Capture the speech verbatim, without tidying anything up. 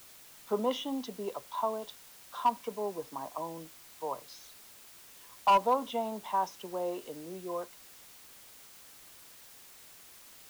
Permission to be a poet comfortable with my own voice. Although Jane passed away in New York